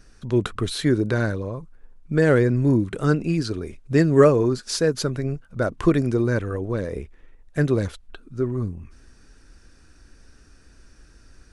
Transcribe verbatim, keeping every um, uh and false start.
Able to pursue the dialogue, Marian moved uneasily, then rose, said something about putting the letter away, and left the room.